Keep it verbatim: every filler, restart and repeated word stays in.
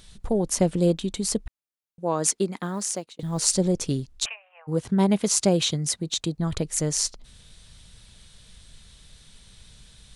Reports have led you to suppose was in our section hostility to you with manifestations which did not exist.